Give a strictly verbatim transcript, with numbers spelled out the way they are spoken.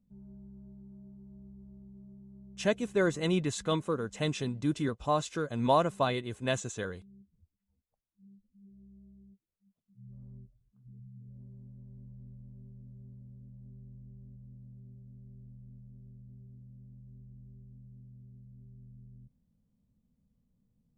Check if there is any discomfort or tension due to your posture and modify it if necessary.